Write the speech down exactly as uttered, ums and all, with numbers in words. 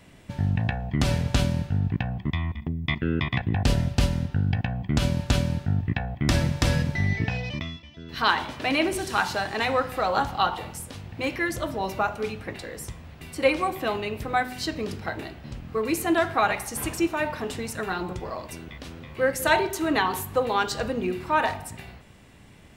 Hi, my name is Natasha and I work for Aleph Objects, makers of Lulzbot three D printers. Today we're filming from our shipping department, where we send our products to sixty-five countries around the world. We're excited to announce the launch of a new product.